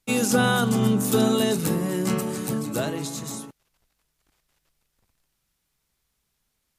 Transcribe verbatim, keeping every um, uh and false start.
reason for living, that is just